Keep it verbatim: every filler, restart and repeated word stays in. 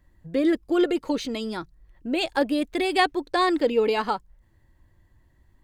बिलकुल बी खुश नेईं आं! में अगेतरे गै भुगतान करी ओड़ेआ हा।